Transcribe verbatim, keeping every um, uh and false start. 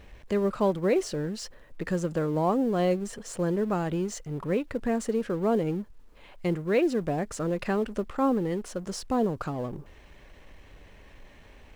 They were called racers because of their long legs, slender bodies, and great capacity for running, and razorbacks on account of the prominence of the spinal column.